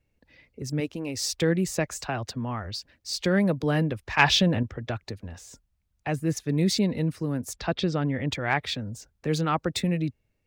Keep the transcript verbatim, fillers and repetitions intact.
is making a sturdy sextile to Mars, stirring a blend of passion and productiveness. As this Venusian influence touches on your interactions, there's an opportunity